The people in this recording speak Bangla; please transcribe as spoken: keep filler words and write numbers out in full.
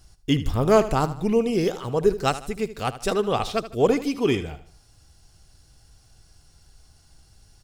এই ভাঙা তাকগুলো নিয়ে আমাদের কাছ থেকে কাজ চালানোর আশা করে কি করে এরা?